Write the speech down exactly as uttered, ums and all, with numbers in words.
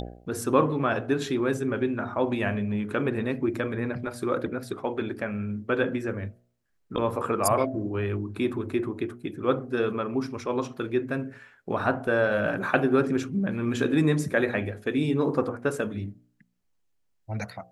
بس برضه ما قدرش يوازن ما بين حبي، يعني انه يكمل هناك ويكمل هنا في نفس الوقت بنفس الحب اللي كان بدأ بيه زمان، اللي هو فخر العرب و- وكيت وكيت وكيت وكيت. الواد مرموش ما شاء الله شاطر جدا، وحتى لحد دلوقتي مش مش قادرين نمسك عليه حاجه، فدي نقطه تحتسب ليه. عندك حق.